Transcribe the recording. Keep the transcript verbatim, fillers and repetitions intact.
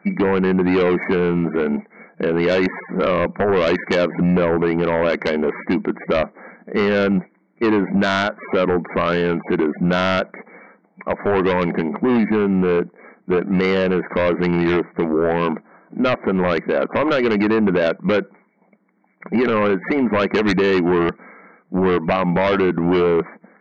going into the oceans, and and the ice, uh, polar ice caps melting and all that kind of stupid stuff. And it is not settled science. It is not a foregone conclusion that that man is causing the Earth to warm. Nothing like that. So I'm not going to get into that. But you know, it seems like every day we're we're bombarded with